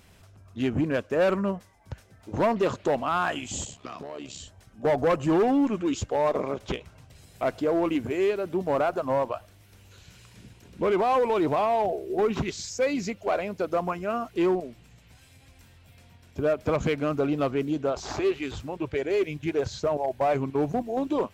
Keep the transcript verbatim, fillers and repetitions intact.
Divino Eterno, Vander Tomás, nós, Gogó de Ouro do Esporte. Aqui é o Oliveira do Morada Nova. Lorival, Lorival, hoje seis e quarenta da manhã, eu tra- trafegando ali na Avenida Segismundo Pereira, em direção ao bairro Novo Mundo,